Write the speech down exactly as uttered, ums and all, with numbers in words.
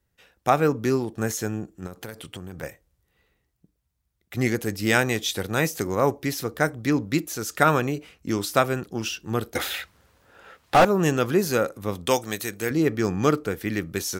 Павел бил отнесен на третото небе. Книгата Деяния, четиринадесета глава, описва как бил бит с камъни и оставен уж мъртъв. Павел не навлиза в догмите дали е бил мъртъв или в безсъзнание.